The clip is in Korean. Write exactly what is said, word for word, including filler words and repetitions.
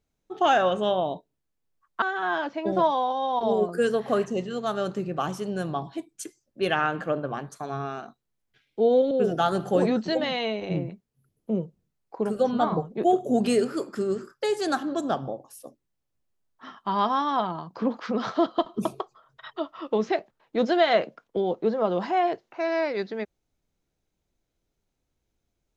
파에 와서 아, 어, 어, 생선. 그래서 거기 제주도 가면 되게 맛있는 막 횟집이랑 그런 데 많잖아. 그래서 오, 나는 어, 거의 그것, 음, 요즘에, 어, 그것만 그렇구나. 요- 먹고 고기 흑, 그 흑돼지는 한 번도 안 먹어봤어. 아, 그렇구나. 어, 생, 요즘에, 어, 요즘에 맞아. 해, 해, 요즘에